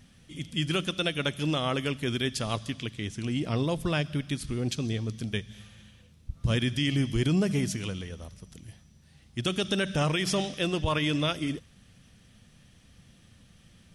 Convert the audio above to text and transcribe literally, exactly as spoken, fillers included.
ഇതിലൊക്കെ തന്നെ കിടക്കുന്ന ആളുകൾക്കെതിരെ ചാർത്തിയിട്ടുള്ള കേസുകൾ ഈ അൺലോഫുൾ ആക്ടിവിറ്റീസ് പ്രിവെൻഷൻ നിയമത്തിൻ്റെ പരിധിയിൽ വരുന്ന കേസുകളല്ലേ യഥാർത്ഥത്തിൽ. ഇതൊക്കെ തന്നെ ടെററിസം എന്ന് പറയുന്ന ഈ